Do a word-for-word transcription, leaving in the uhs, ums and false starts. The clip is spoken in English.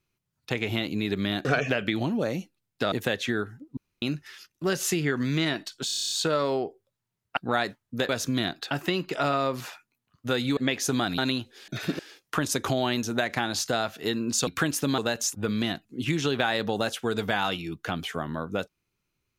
take a hint, you need a mint. Right. That'd be one way, if that's your lane. Let's see here, mint. So, right, the U S Mint. I think of the U S makes the money. Money. Prints the coins and that kind of stuff. And so prints the money, that's the mint. Hugely valuable. That's where the value comes from, or that's